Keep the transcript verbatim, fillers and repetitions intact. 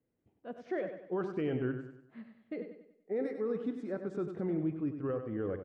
That's true. Or standards. And it really keeps the episodes coming weekly throughout the year, like